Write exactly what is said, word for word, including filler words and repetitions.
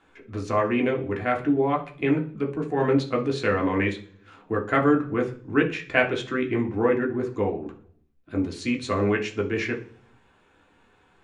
The Tsarina would have to walk in the performance of the ceremonies were covered with rich tapestry embroidered with gold, and the seats on which the bishop